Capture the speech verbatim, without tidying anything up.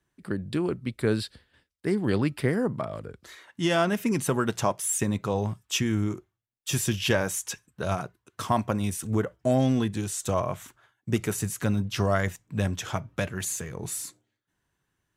do it because they really care about it. Yeah, and I think it's over the top cynical to to suggest that companies would only do stuff because it's going to drive them to have better sales.